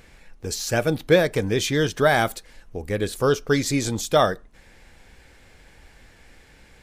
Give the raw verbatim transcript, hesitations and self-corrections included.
The seventh pick in this year's draft will get his first preseason start.